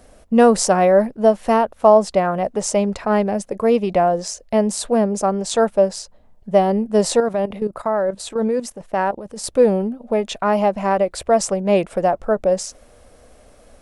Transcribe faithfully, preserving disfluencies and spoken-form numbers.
No, sire, the fat falls down at the same time as the gravy does, and swims on the surface. Then the servant who carves removes the fat with a spoon, which I have had expressly made for that purpose.